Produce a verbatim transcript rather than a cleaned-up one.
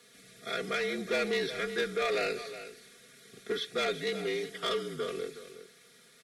Uh, my income is one hundred dollars. Krishna give me one thousand dollars.